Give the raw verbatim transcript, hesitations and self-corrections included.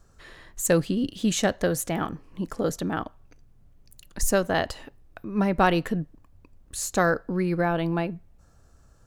So he, he shut those down. He closed them out so that my body could start rerouting my